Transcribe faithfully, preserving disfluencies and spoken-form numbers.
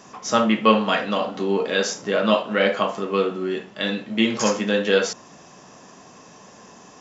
some people might not do as they are not very comfortable to do it, and being confident just